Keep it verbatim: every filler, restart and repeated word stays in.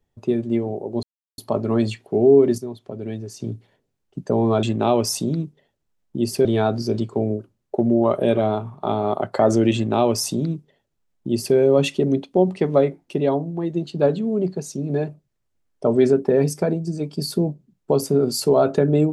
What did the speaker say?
ter ali alguns padrões de cores, né, uns padrões assim que estão no original assim, e isso alinhados ali com como era a, a casa original assim. Isso eu acho que é muito bom porque vai criar uma identidade única assim, né? Talvez até arriscaria em dizer que isso possa soar até meio